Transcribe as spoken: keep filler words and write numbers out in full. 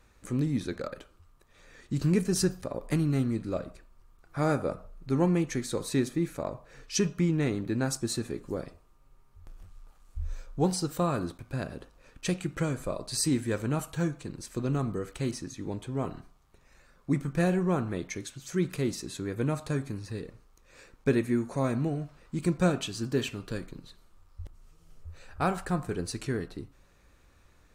from the user guide. You can give the zip file any name you'd like. However, the rommatrix.csv file should be named in that specific way. Once the file is prepared, check your profile to see if you have enough tokens for the number of cases you want to run. We prepared a run matrix with three cases, so we have enough tokens here. But if you require more, you can purchase additional tokens. Out of comfort and security,